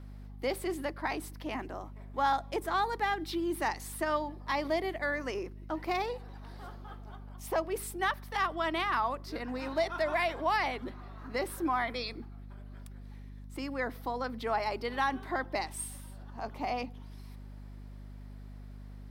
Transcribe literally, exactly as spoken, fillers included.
This is the Christ candle. Well, it's all about Jesus, so I lit it early, okay? So we snuffed that one out, and we lit the right one this morning. See, we're full of joy. I did it on purpose, okay?